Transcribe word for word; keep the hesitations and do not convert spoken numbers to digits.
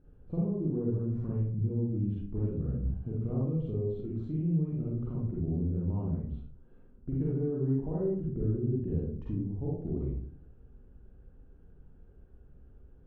Some of the Reverend Frank Milby's brethren had found themselves exceedingly uncomfortable in their minds, because they were required to bury the dead too hopefully.